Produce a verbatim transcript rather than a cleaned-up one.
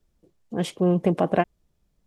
Acho que um tempo atrás.